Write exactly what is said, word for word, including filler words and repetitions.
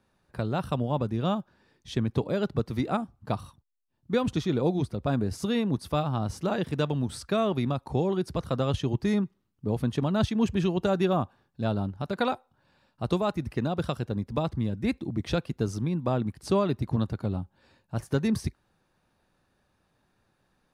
קלה חמורה בדירה שמתוארת בתביעה כך. ביום שלישי לאוגוסט אלפיים ועשרים הוצפה האסלה היחידה במושכר ועימה כל רצפת חדר השירותים באופן שמנע שימוש בשירותי הדירה, להלן התקלה. התובעת עדכנה בכך את הנתבעת מיידית וביקשה כי תזמין בעל מקצוע לתיקון התקלה. הצדדים סיכמו